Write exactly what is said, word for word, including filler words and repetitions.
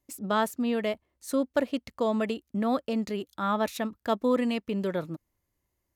സ് ബാസ്മിയുടെ super hit comedy no entry ആ വർഷം കപൂറിനെ പിന്തുടർന്നു.